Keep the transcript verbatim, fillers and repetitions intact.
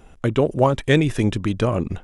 I don't want anything to be done.